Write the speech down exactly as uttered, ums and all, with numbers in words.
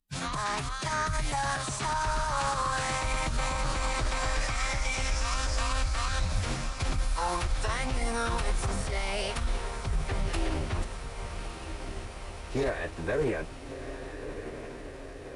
Here at the very end.